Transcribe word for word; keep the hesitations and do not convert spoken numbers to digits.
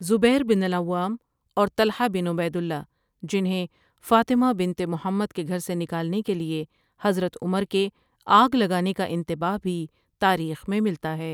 زبیر بن العوام اور طلحہ بن عبید اللہ جنہیں فاطمہ بنت محمد کے گھر سے نکالنے کے لیے حضرت عمر کے آگ لگانے کا انتباہ بھی تاریخ میں ملتا ہے ۔